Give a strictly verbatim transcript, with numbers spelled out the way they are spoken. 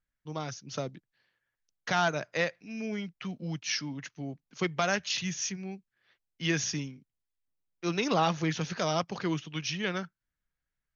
no máximo, sabe? Cara, é muito útil. Tipo, foi baratíssimo. E assim, eu nem lavo ele, só fica lá porque eu uso todo dia, né?